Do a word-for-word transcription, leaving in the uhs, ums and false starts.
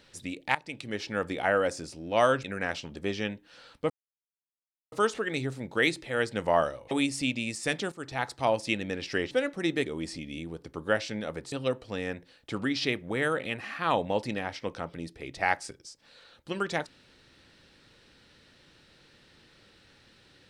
is the acting commissioner of the I R S's large international division. But first, we're going to hear from Grace Perez-Navarro. O E C D's Center for Tax Policy and Administration has been a pretty big O E C D with the progression of its pillar plan to reshape where and how multinational companies pay taxes. Bloomberg Tax